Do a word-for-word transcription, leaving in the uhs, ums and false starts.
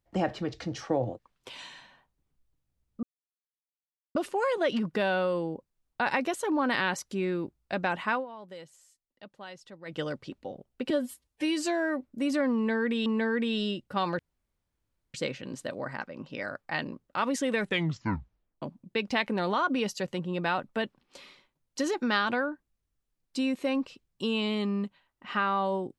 they have too much control. Before I let you go, I guess I want to ask you about how all this applies to regular people, because these are these are nerdy, nerdy conversations that we're having here. And obviously there are things that you know, big tech and their lobbyists are thinking about. But does it matter, do you think, in how